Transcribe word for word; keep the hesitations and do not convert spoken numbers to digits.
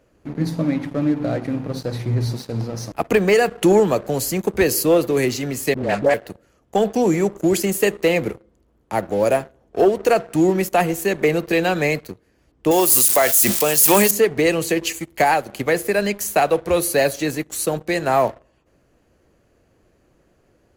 e principalmente para a unidade no processo de ressocialização. A primeira turma, com cinco pessoas do regime semiaberto, concluiu o curso em setembro. Agora, outra turma está recebendo treinamento. Todos os participantes vão receber um certificado que vai ser anexado ao processo de execução penal.